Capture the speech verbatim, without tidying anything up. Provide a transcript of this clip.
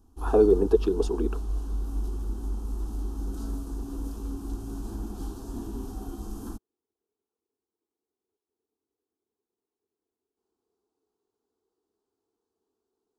حابب ان انت تشيل مسؤوليته.